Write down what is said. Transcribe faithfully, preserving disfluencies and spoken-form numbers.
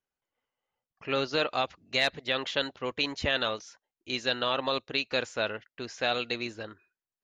Closure of gap junction protein channels is a normal precursor to cell division.